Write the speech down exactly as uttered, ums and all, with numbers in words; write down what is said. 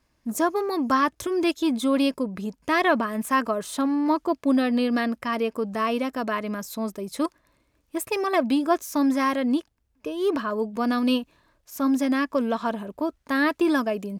जब म बाथरुमदेखि जोडिएको भित्ता र भान्साघरसम्मको पुनर्निर्माण कार्यको दायराका बारेमा सोच्दैछु, यसले मलाई विगत सम्झाएर निकै भावुक बनाउने सम्झनाको लहरहरूको ताँती लगाइदिन्छ।